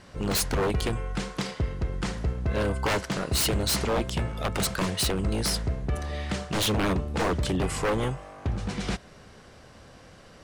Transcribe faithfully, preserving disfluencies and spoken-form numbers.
настройки, вкладка «Все настройки», опускаемся вниз, нажимаем «О телефоне».